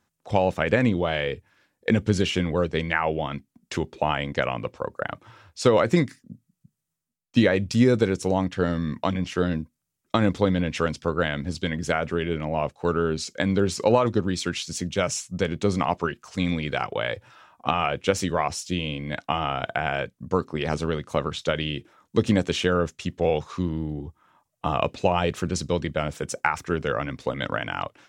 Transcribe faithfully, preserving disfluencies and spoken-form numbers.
qualified anyway in a position where they now want to apply and get on the program. So I think the idea that it's a long-term uninsured unemployment insurance program has been exaggerated in a lot of quarters. And there's a lot of good research to suggest that it doesn't operate cleanly that way. Uh, Jesse Rothstein uh, at Berkeley has a really clever study looking at the share of people who uh, applied for disability benefits after their unemployment ran out.